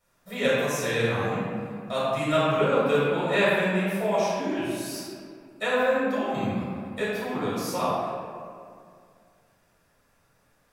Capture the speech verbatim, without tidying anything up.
Veta, säger han, att dina bröder och även din fars hus, även de är trolösa.